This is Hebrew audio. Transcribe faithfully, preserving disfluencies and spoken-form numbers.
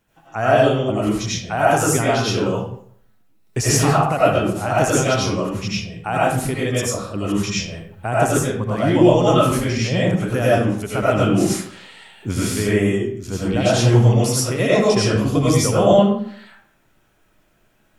היה לנו אלוף משנה, היה את הסגן שלו, סליחה, היה את הסגן שלו אלוף משנה, היה את מפקד מצח אלוף משנה, היה את הסגן, היו המון אלוף משנה, ותת אלוף, ובגלל שהיו המון משחקי אגו, כשהם הלכו במסדרון,